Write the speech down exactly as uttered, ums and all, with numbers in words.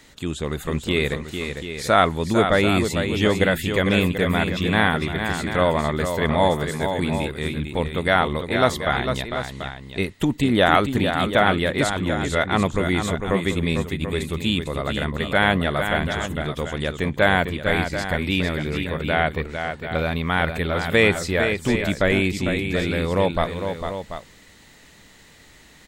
chiuso le frontiere, salvo due paesi geograficamente marginali perché si trovano all'estremo ovest, quindi il Portogallo e la Spagna, e tutti gli altri, Italia esclusa, hanno previsto provvedimenti di questo tipo, dalla Gran Bretagna alla Francia subito dopo gli attentati, i paesi scandinavi, lo ricordate, la Danimarca e la Svezia, tutti i paesi dell'Europa